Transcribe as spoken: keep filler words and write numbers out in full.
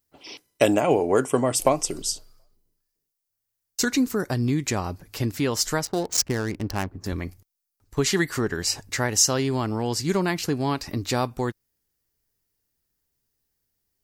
And now a word from our sponsors. Searching for a new job can feel stressful, scary, and time-consuming. Pushy recruiters try to sell you on roles you don't actually want, and job boards